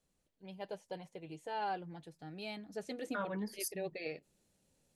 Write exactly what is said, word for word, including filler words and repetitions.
Mis gatas están esterilizadas, los machos también. O sea, siempre es Ah, bueno, importante, eso sí. creo que